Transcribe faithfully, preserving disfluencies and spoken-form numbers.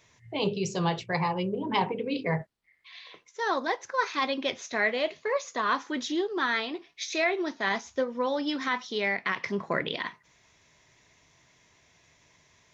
Thank you so much for having me. I'm happy to be here. So let's go ahead and get started. First off, would you mind sharing with us the role you have here at Concordia?